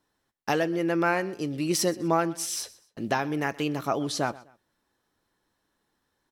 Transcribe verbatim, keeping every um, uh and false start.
Alam niyo naman, in recent months, ang dami natin nakausap.